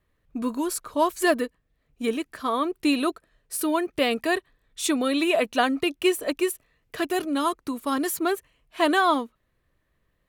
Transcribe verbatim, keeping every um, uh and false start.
بہٕ گوس خوفزدہ ییٚلہ خام تیلُک سون ٹینکر شمٲلی اٹلانٹک کس أکس خطرناک طوفانس منٛز ہٮ۪نہٕ آو۔